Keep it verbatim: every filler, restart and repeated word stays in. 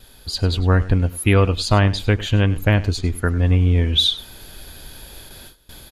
has worked in the field of science fiction and fantasy for many years.